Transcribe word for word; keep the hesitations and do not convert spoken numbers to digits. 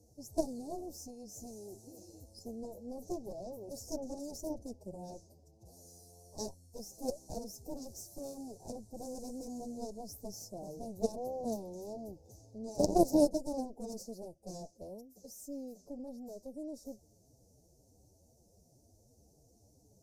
بس también si, si, si no, no te veus. És que em deies anticrac. Ah, és que els cracs fan el programa Maneres de Sol. Igualment. Com es nota que no em coneixes el cap, eh? Sí, com es nota que no soc